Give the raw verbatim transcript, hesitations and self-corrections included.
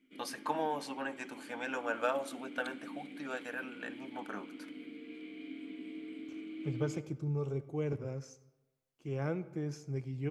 Entonces, ¿cómo supone que tu gemelo malvado, supuestamente justo, iba a querer el mismo producto? Lo que pasa es que tú no recuerdas que antes de que yo